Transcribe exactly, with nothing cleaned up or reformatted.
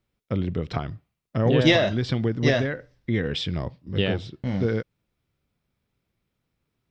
a little bit of time. I always yeah. listen with, with yeah. their ears, you know, because yeah. mm. the